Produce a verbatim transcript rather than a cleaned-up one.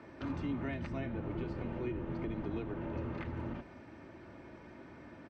seventeen Grand Slam that we just completed is getting delivered today.